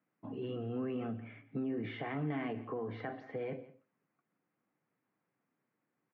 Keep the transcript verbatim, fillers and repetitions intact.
yên nguyên như sáng nay cô sắp xếp.